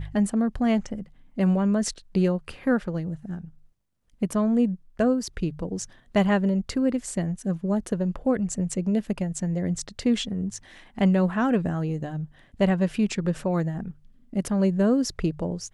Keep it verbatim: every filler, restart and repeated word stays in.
and some are planted, and one must deal carefully with them. It's only those peoples that have an intuitive sense of what's of importance and significance in their institutions and know how to value them that have a future before them. It's only those peoples